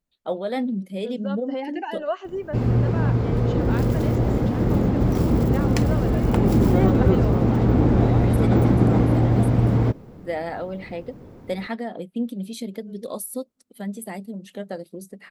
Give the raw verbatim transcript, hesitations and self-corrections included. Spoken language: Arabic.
أولًا متهيأ لي بالضبط، هي ممكن هتبقى ت لوحدي بس تبع يعني مش هابقى عارفة ناس، بس مش عارفة هُم كمان هييجوا وبتاع وكده والّا بس هي الموضوع هتبقى حلو لطيفة، والله. حاسة إن أنتِ هتتعرفي على ناس كتير، ده أول حاجة، تاني حاجة I think إن في شركات بالضبط. بتقسّط، فأنتِ ساعتها المشكلة بتاعة الفلوس تتحل.